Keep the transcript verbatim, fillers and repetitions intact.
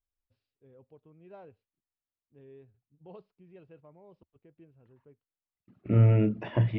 eh, oportunidades. Eh, ¿vos quisieras ser famoso? ¿Qué piensas al respecto? Mm,